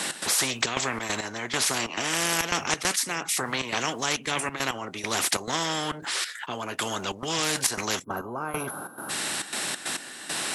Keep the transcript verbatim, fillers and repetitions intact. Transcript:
state government, and they're just like, ah, I don't, I, that's not for me. I don't like government. I want to be left alone. I want to go in the woods and live my life.